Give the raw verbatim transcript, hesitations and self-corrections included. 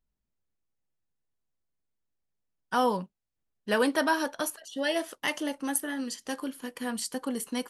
اه، لو انت بقى هتأثر شوية في اكلك، مثلا مش هتاكل فاكهة، مش هتاكل سناك